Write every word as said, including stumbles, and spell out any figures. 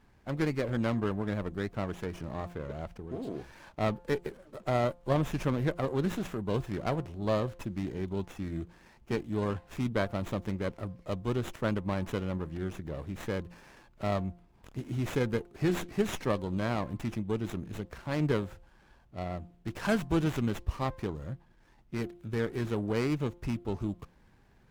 I'm going to get her number, and we're going to have a great conversation off air afterwards. Uh, uh, Lama Sutrama, here, uh, well, this is for both of you. I would love to be able to get your feedback on something that a, a Buddhist friend of mine said a number of years ago. He said, um, he, he said that his his struggle now in teaching Buddhism is a kind of uh, because Buddhism is popular, it there is a wave of people who